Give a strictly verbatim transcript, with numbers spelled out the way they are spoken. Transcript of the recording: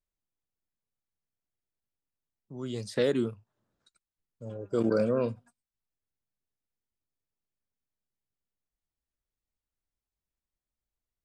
Uy, ¿en serio? No, qué bueno.